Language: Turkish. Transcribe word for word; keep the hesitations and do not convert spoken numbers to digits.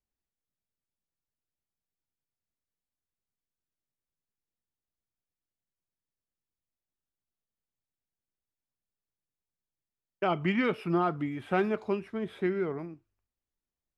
Ya biliyorsun abi, seninle konuşmayı seviyorum.